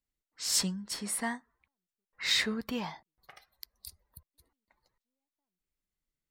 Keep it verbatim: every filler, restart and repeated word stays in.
星期三，书店。